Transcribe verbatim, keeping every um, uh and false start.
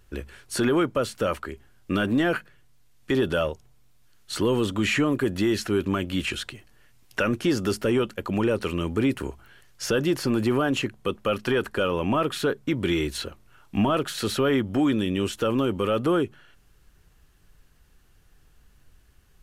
целевой поставкой. На днях передал. Слово «сгущенка» действует магически. Танкист достает аккумуляторную бритву, садится на диванчик под портрет Карла Маркса и бреется. Маркс со своей буйной неуставной бородой